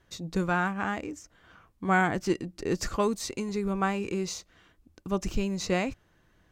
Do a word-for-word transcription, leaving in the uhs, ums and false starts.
de waarheid. Maar het, het, het grootste inzicht bij mij is wat diegene zegt.